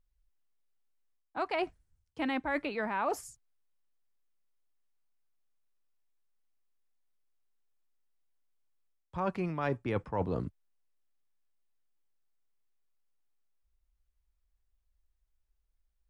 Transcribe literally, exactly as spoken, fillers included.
Okay. Can I park at your house? Parking might be a problem.